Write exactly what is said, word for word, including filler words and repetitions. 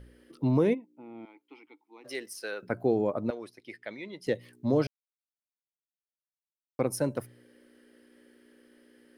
Мы, э, тоже как владельцы такого одного из таких комьюнити, можем процентов